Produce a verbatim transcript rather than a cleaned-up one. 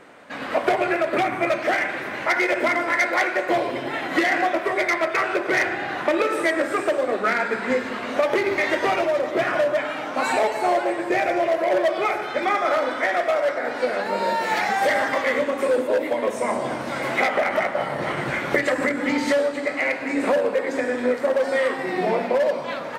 I'm throwing in a blood full of crack. I get it popping like a light the boat. Yeah, motherfucker, I'm a thunderback. My little nigga sister wanna ride the dick. My big nigga brother wanna battle rap. My smoke soul nigga daddy wanna roll a blunt. And mama house, ain't nobody got time for that. Yeah, I'm in here to the folk on the song. Bitch, I rip these shows, you can act these hoes. They be sending me the trouble, man. One more.